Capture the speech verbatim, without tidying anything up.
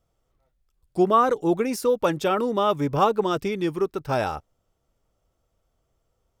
કુમાર ઓગણીસો પંચાણુંમાં વિભાગમાંથી નિવૃત્ત થયા.